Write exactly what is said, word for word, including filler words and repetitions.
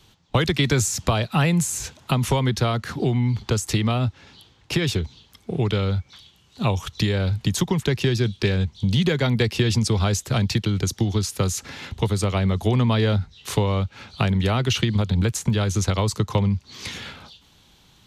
Heute geht es bei eins am Vormittag um das Thema Kirche oder auch der, die Zukunft der Kirche, der Niedergang der Kirchen, so heißt ein Titel des Buches, das Professor Reimer Gronemeyer vor einem Jahr geschrieben hat. Im letzten Jahr ist es herausgekommen.